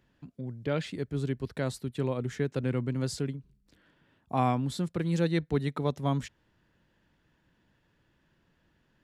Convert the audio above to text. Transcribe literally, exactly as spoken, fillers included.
U další epizody podcastu Tělo a duše je tady Robin Veselý. A musím v první řadě poděkovat vám